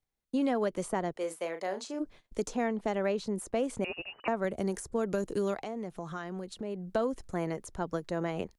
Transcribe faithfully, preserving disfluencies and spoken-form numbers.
You know what the setup is there, don't you? The Terran Federation space navy discovered and explored both Uller and Niflheim, which made both planets public domain.